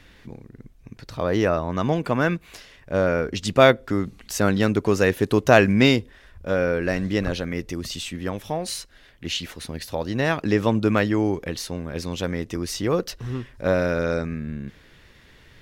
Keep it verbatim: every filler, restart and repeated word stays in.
Bon, on peut travailler en amont quand même. Euh, je dis pas que c'est un lien de cause à effet total, mais euh, la N B A n'a jamais été aussi suivie en France. Les chiffres sont extraordinaires. Les ventes de maillots, elles sont, elles ont jamais été aussi hautes. Mmh. Euh,